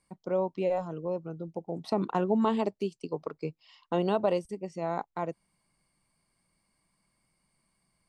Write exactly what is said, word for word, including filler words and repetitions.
propias, algo de pronto un poco, o sea, algo más artístico, porque a mí no me parece que sea arte